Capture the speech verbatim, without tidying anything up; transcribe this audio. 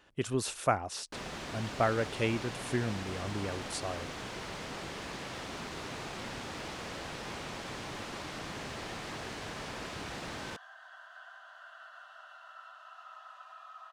It was fast and barricaded firmly on the outside.